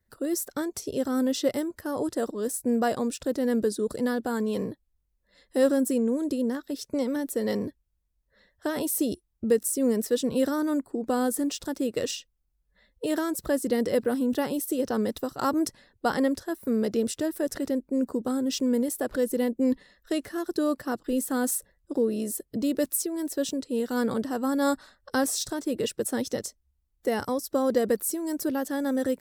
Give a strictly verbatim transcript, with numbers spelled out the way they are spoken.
grüßt anti-iranische M K O-Terroristen bei umstrittenem Besuch in Albanien. Hören Sie nun die Nachrichten im Einzelnen. Raisi: Beziehungen zwischen Iran und Kuba sind strategisch. Irans Präsident Ebrahim Raisi hat am Mittwochabend bei einem Treffen mit dem stellvertretenden kubanischen Ministerpräsidenten Ricardo Cabrizas Ruiz die Beziehungen zwischen Teheran und Havanna als strategisch bezeichnet. Der Ausbau der Beziehungen zu Lateinamerika